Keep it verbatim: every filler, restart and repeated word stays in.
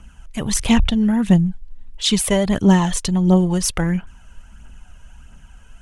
"It was Captain Mervyn," she said at last in a low whisper.